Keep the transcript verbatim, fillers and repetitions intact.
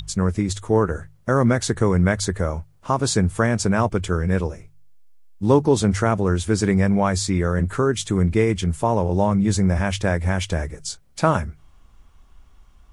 Northeast Corridor, Aeromexico in Mexico, Havas in France and Alpatur in Italy. Locals and travelers visiting N Y C are encouraged to engage and follow along using the hashtag hashtag it's time.